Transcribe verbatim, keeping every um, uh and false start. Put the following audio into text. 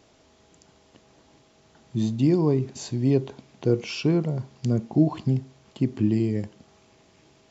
сделай свет торшера на кухне теплее